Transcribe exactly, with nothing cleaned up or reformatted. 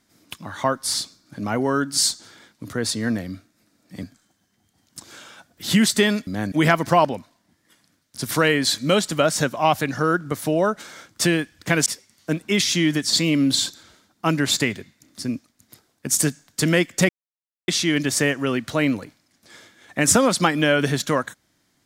our hearts and my words. We pray this in your name. Amen. Houston, man, we have a problem. It's a phrase most of us have often heard before to kind of an issue that seems understated. It's, an, it's to, to make take issue and to say it really plainly. And some of us might know the historic